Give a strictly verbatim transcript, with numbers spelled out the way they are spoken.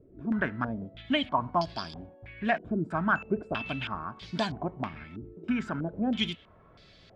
ทำได้ไหมในตอนต่อไปและท่านสามารถปรึกษาปัญหาด้านกฎหมายที่สำนักงานยุติ